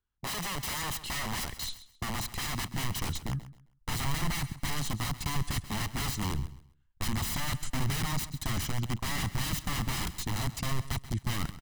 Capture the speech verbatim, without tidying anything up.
Whether to ask K R X, or with Calvert Manchester, as a member of the Board of Activity at Wesleyan, and the fact from their institutions required most of works in eighteen fifty-five.